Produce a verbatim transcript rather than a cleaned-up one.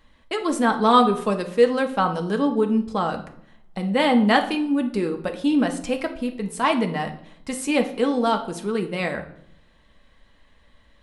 It was not long before the fiddler found the little wooden plug, and then nothing would do but he must take a peep inside the nut to see if ill luck was really there.